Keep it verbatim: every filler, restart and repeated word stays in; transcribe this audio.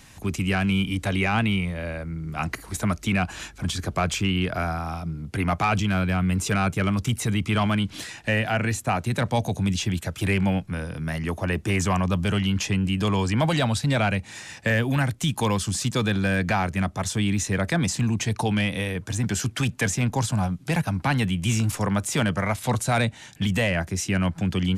quotidiani italiani, eh, anche questa mattina Francesca Paci, eh, prima pagina, li ha menzionati, alla notizia dei piromani eh, arrestati, e tra poco, come dicevi, capiremo eh, meglio quale peso hanno davvero gli incendi dolosi. Ma vogliamo segnalare eh, un articolo sul sito del Guardian apparso ieri sera, che ha messo in luce come eh, per esempio su Twitter sia in corso una vera campagna di disinformazione per rafforzare l'idea che siano appunto gli